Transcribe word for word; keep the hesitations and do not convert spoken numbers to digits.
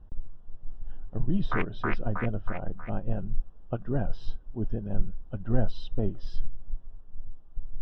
A resource is identified by an address within an address space.